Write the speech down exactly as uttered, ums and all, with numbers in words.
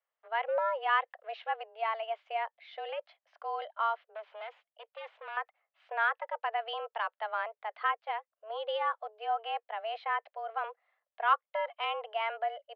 Varma York विश्वविद्यालयस्य Schulich school of business इत्यस्मात् स्नातकपदवीं प्राप्तवान् तथा च मीडिया उद्योगे प्रवेशात् पूर्वं प्रॉक्टर एंड गैम्बल